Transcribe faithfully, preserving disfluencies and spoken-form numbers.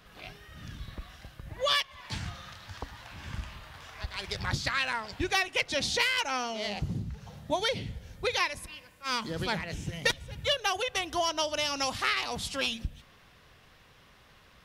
What? I gotta get my shot on. You gotta get your shot on? Yeah. Well, we, we gotta sing a song. Yeah, we first. gotta sing. Listen, you know, we've been going over there on Ohio Street.